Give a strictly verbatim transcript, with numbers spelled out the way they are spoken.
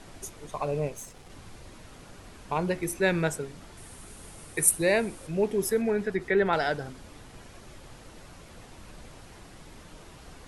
مش على ناس. عندك اسلام مثلا، اسلام موت وسم ان انت تتكلم على ادهم.